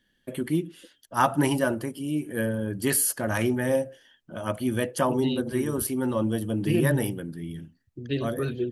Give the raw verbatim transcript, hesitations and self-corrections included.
क्योंकि आप नहीं जानते कि अ, जिस कढ़ाई में आपकी वेज चाउमीन जी बन रही जी है उसी में नॉन वेज बन रही है या नहीं बन रही है। और बिल्कुल बिल्कुल।